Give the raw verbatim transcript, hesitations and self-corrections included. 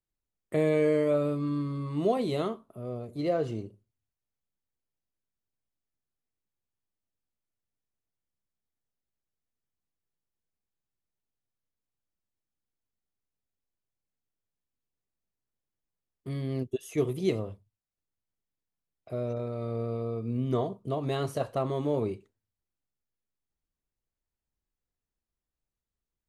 Euh, moyen, euh, il est agile. Hmm, de survivre. Euh, non, non, mais à un certain moment, oui.